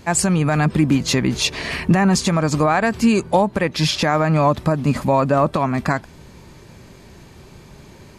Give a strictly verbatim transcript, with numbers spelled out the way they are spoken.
Ja sam Ivana Pribićević. Danas ćemo razgovarati o prečišćavanju otpadnih voda, o tome kako